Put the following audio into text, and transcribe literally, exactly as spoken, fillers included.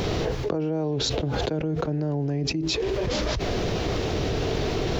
пожалуйста, второй канал найдите.